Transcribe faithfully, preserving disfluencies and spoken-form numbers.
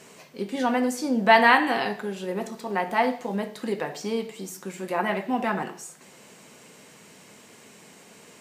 Et puis j'emmène aussi une banane que je vais mettre autour de la taille pour mettre tous les papiers puisque je veux garder avec moi en permanence.